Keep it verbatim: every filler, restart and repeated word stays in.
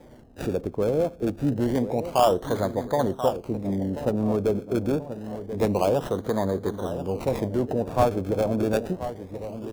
chez la P Q R. Et puis deuxième contrat euh, très important, les portes du fameux modèle E deux d'Embraer sur lequel on a été présent. Donc ça c'est deux contrats, je dirais, emblématiques.